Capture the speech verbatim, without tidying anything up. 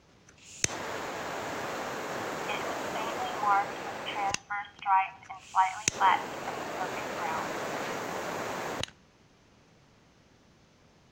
It was faintly marked with transverse stripes and slightly flattened from the circuit ground.